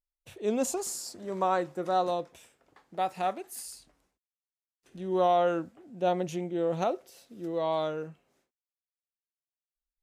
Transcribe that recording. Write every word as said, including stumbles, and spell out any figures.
illnesses. You might develop bad habits. You are damaging your health. You are